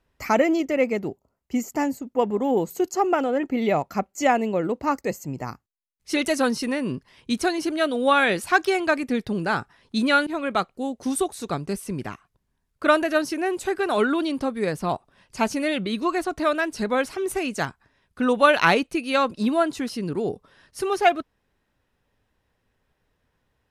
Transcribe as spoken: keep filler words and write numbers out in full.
다른 이들에게도 비슷한 수법으로 수천만 원을 빌려 갚지 않은 걸로 파악됐습니다. 실제 전 씨는 이천이십 년 오월 사기 행각이 들통나 이 년형을 받고 구속 수감됐습니다. 그런데 전 씨는 최근 언론 인터뷰에서 자신을 미국에서 태어난 재벌 삼 세이자 글로벌 아이티 기업 임원 출신으로 스무 살부터